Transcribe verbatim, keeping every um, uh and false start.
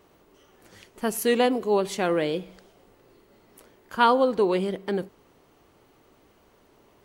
Tá súlaim ggóil se ré. Cábhail dóithir ina